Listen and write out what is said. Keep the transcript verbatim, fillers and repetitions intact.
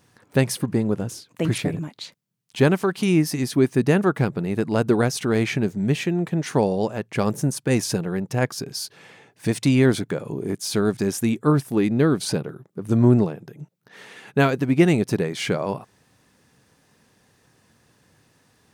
Thanks for being with us. Thanks Appreciate very it. much. Jennifer Keyes is with the Denver company that led the restoration of Mission Control at Johnson Space Center in Texas. Fifty years ago, it served as the earthly nerve center of the moon landing. Now, at the beginning of today's show,